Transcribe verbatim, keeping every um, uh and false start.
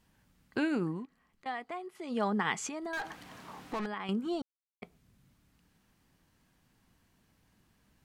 oo 的单字有哪些呢？我们来念